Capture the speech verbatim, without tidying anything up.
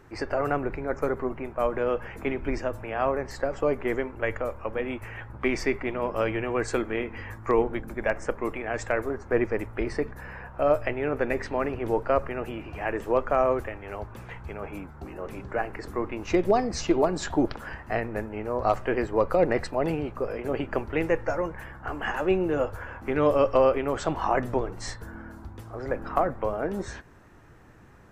He said, Tarun, I'm looking out for a protein powder, can you please help me out and stuff. So I gave him like a, a very basic, you know, uh, universal whey pro, because that's the protein I started with. It's very, very basic. Uh, and you know, the next morning he woke up, you know, he, he had his workout, and you know, you know, he, you know, he drank his protein shake, one, one scoop, and then, you know, after his workout, next morning he, you know, he complained that, Tarun, I'm having, uh, you know, uh, uh, you know, some heartburns. I was like, heartburns?